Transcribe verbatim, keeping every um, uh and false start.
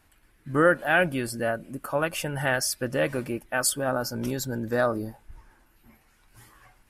Bird argues that the collection has pedagogic as well as amusement value.